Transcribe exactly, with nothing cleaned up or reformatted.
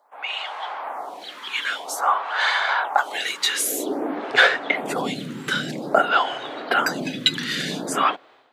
meal, you know, so I'm really just enjoying the alone time. So I'm